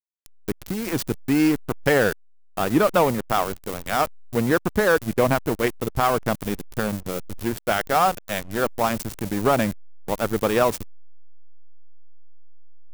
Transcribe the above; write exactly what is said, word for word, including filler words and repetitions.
The key is to be prepared. Uh, you don't know when your power is going out. When you're prepared, you don't have to wait for the power company to turn the, the juice back on, and your appliances can be running while everybody else is